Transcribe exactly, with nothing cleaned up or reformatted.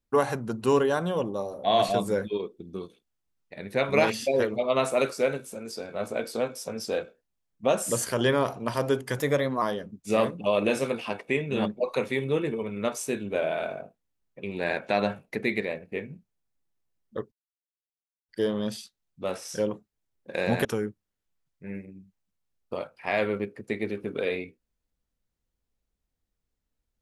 الواحد بالدور يعني ولا اه ماشية اه ازاي؟ بالدور بالدور. يعني فاهم، رايح ماشي جاي، حلو. فاهم؟ انا اسالك سؤال انت تسالني سؤال، انا اسالك سؤال انت تسالني سؤال. بس بس خلينا نحدد كاتيجوري معين، بالظبط، فاهم؟ اه لازم الحاجتين اللي مم. هنفكر فيهم دول يبقوا من نفس ال ال- بتاع ده الكاتيجوري، يعني فاهمني؟ اوكي ماشي. بس يلا. ممكن آه. طيب. مم، طيب حابب الكاتيجوري تبقى ايه؟